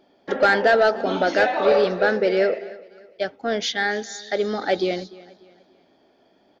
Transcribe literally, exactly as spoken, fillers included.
Abanyarwanda bagombaga kuririmba mbere ya Konshens harimo Allioni